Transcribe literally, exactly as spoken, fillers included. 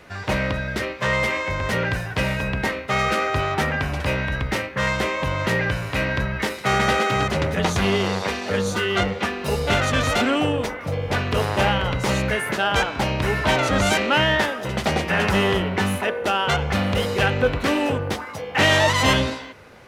Кажи, кажи, обичаш друг, кога ще знам, обичаш мен, нали все пак играта тук е ти.